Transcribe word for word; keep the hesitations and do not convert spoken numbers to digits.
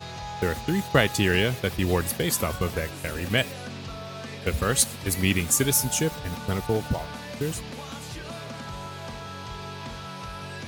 There are three criteria that the awards based off of that Carrie met. The first is meeting citizenship and clinical qualifiers.